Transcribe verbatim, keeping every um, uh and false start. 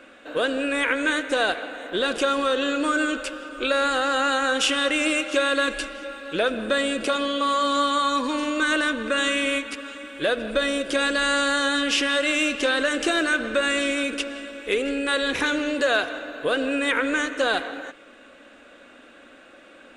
والنعمة لك والملك لا شريك لك لبيك اللهم لبيك لبيك لا شريك لك لبيك إن الحمد والنعمة